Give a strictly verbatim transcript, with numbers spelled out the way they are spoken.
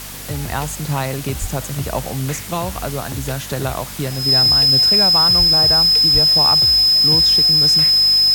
Im ersten Teil geht es tatsächlich auch um Missbrauch, also an dieser Stelle auch hier eine, wieder mal eine Triggerwarnung leider, die wir vorab losschicken müssen.